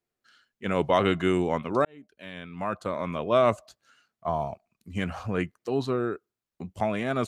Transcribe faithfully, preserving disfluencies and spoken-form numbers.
you know, Bagagu on the right and Marta on the left. Um, you know, like those are Pollyanna's